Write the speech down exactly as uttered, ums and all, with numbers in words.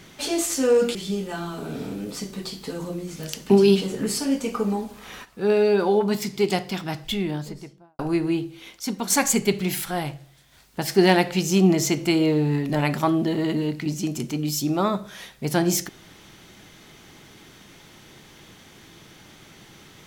Pièce qui est là, euh, cette petite remise là, cette petite oui. pièce. Le sol était comment ? euh, Oh, mais c'était de la terre battue, hein, c'était pas. Oui, oui. C'est pour ça que c'était plus frais. Parce que dans la cuisine, c'était euh, dans la grande euh, cuisine, c'était du ciment, mais tandis que